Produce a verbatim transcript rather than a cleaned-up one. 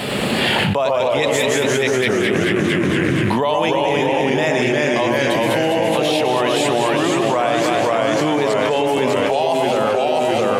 but against the victory, growing in many of the full assurance through Christ, who is both author